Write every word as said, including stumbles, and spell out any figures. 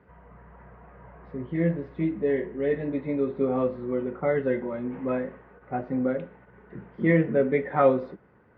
So here's the street there, right in between those two houses where the cars are going by, passing by. Here's the big house.